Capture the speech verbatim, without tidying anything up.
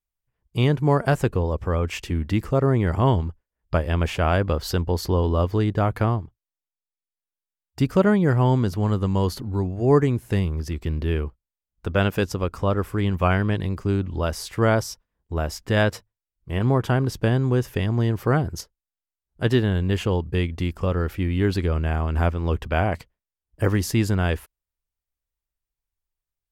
and more ethical approach to decluttering your home by Emma Scheib of simple slow lovely dot com. Decluttering your home is one of the most rewarding things you can do. The benefits of a clutter-free environment include less stress, less debt, and more time to spend with family and friends. I did an initial big declutter a few years ago now and haven't looked back. Every season I've